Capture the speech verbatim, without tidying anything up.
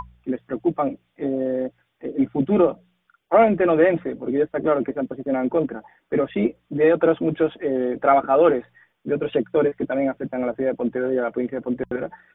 que les preocupan eh, el futuro, probablemente no de ENCE, porque ya está claro que se han posicionado en contra, pero sí de otros muchos eh, trabajadores de otros sectores que también afectan a la ciudad de Pontevedra y a la provincia de Pontevedra,